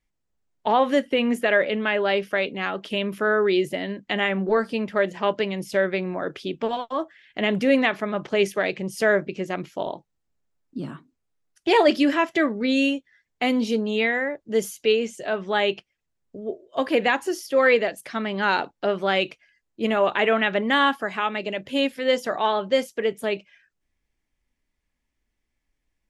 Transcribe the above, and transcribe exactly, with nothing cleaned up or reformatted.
all the things that are in my life right now came for a reason, and I'm working towards helping and serving more people. And I'm doing that from a place where I can serve because I'm full. Yeah. Yeah. Like you have to re-engineer the space of like, okay, that's a story that's coming up of like, you know, I don't have enough, or how am I going to pay for this, or all of this? But it's like,